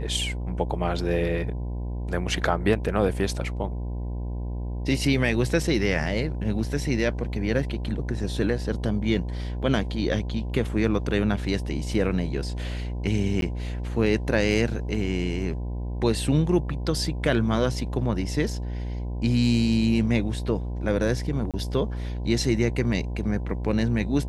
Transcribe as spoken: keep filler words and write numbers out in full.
es un poco más de, de música ambiente, ¿no? De fiesta, supongo. Sí, sí, me gusta esa idea, ¿eh? Me gusta esa idea porque vieras que aquí lo que se suele hacer también, bueno, aquí, aquí que fui el otro día a una fiesta, hicieron ellos, eh, fue traer, eh, pues un grupito así calmado, así como dices, y me gustó, la verdad es que me gustó, y esa idea que me, que me propones me gusta.